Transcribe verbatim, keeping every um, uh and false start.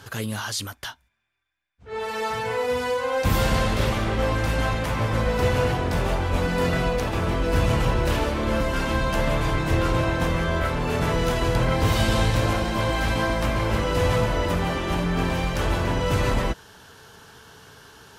戦いが始まった。